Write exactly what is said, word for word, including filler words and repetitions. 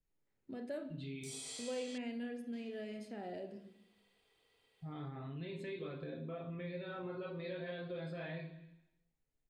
मतलब जी। वही मैनर्स नहीं रहे शायद। हाँ हाँ, नहीं सही बात है। ब- मेरा मतलब मेरा ख्याल तो ऐसा है